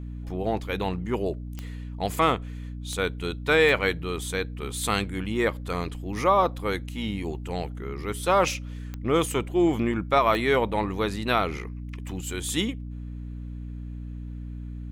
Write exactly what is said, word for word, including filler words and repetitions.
pour entrer dans le bureau. Enfin, cette terre est de cette singulière teinte rougeâtre qui, autant que je sache, ne se trouve nulle part ailleurs dans le voisinage. Tout ceci